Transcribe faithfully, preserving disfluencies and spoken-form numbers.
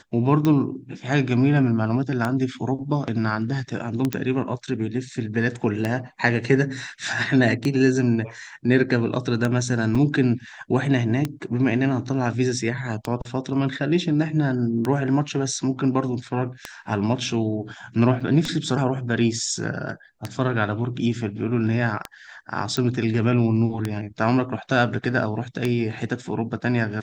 وبرضه في حاجة جميلة من المعلومات اللي عندي في أوروبا، إن عندها عندهم تقريبا قطر بيلف البلاد كلها حاجة كده فإحنا أكيد لازم ن- نركب القطر ده مثلا. ممكن وإحنا هناك بما إننا هنطلع فيزا سياحة هتقعد فترة، ما نخليش إن إحنا نروح الماتش بس، ممكن برضه نتفرج على الماتش ونروح. نفسي بصراحة أروح باريس، آه، أتفرج على برج إيفل، بيقولوا إن هي ع- عاصمة الجمال والنور. يعني أنت عمرك رحتها قبل كده، أو رحت أي حتت في أوروبا تانية غير